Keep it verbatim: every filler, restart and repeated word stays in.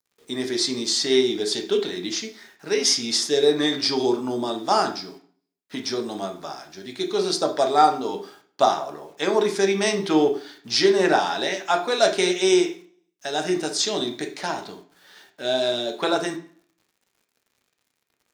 in Efesini sei, versetto tredici, resistere nel giorno malvagio. Il giorno malvagio. Di che cosa sta parlando Paolo? È un riferimento generale a quella che è la tentazione, il peccato, eh, quella ten-